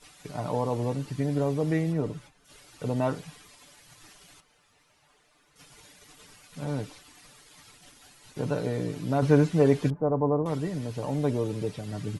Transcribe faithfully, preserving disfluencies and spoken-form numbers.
Yani o arabaların tipini biraz da beğeniyorum. Ya da mer evet. Ya da e, Mercedes'in de elektrikli arabaları var değil mi? Mesela onu da gördüm geçenlerde.